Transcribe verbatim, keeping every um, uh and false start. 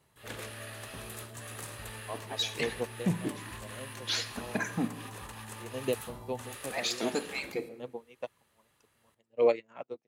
Tienen de pronto música que no es bonita como esto, como el género vallenato, que